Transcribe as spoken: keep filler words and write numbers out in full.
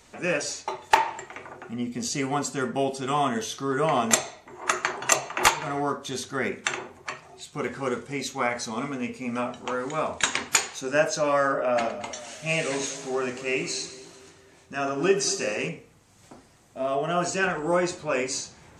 this, and you can see once they're bolted on or screwed on, they're going to work just great. Just put a coat of paste wax on them and they came out very well. So that's our uh, handles for the case. Now the lid stay. Uh, when I was down at Roy's place,